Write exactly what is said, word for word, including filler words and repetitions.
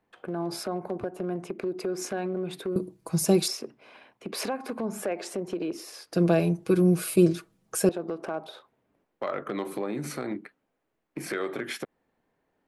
porque não são completamente tipo do teu sangue, mas tu consegues, tipo, será que tu consegues sentir isso também por um filho que seja adotado? Claro que eu não falei em sangue. Isso é outra questão.